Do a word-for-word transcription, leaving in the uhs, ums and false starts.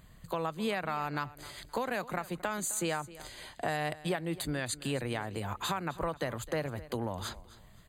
vieraana koreografi, tanssija ja nyt myös kirjailija Hanna Broterus, tervetuloa.